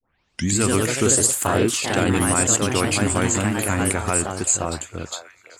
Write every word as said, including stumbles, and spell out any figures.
Dieser Rückschluss ist falsch, da in den meisten deutschen Häusern kein Gehalt bezahlt wird.